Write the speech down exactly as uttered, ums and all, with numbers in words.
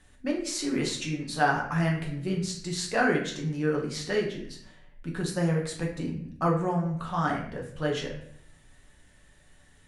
Many serious students are, I am convinced, discouraged in the early stages because they are expecting a wrong kind of pleasure.